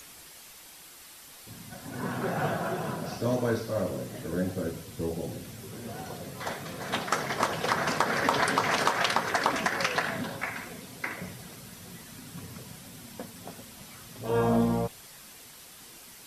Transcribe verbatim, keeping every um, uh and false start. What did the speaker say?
Stall by Starlight, the ringside Bill Holman.